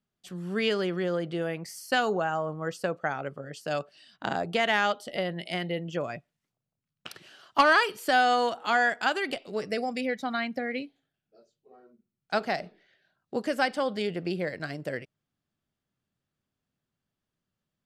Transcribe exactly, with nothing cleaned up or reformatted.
really, really doing so well, and we're so proud of her. So uh, get out and, and enjoy. All right. So our other, they won't be here till nine thirty? That's what I'm... Okay. Well, because I told you to be here at nine thirty.